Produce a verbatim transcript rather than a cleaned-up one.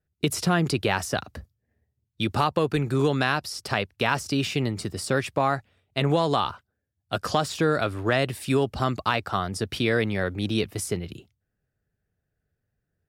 It's time to gas up. You pop open Google Maps, type gas station into the search bar, and voila, a cluster of red fuel pump icons appear in your immediate vicinity.